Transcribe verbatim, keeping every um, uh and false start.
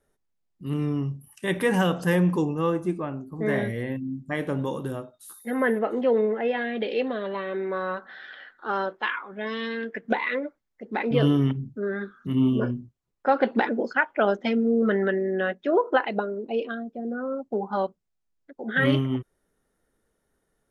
Ừm, cái kết hợp thêm cùng thôi chứ còn không Ừ. thể thay toàn bộ được. Nếu mình vẫn dùng a i để mà làm ờ, ờ, tạo ra kịch bản, kịch bản dựng. Ừm, Ừ. Mà ừm, có kịch bản của khách rồi thêm mình mình ờ, chuốt lại bằng a i cho nó phù hợp, nó cũng hay. ừm.